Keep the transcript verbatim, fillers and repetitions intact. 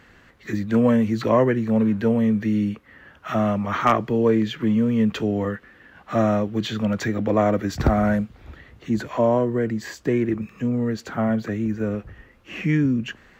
because he's doing, he's already going to be doing the um, Hot Boys reunion tour, uh, which is going to take up a lot of his time. He's already stated numerous times that he's a huge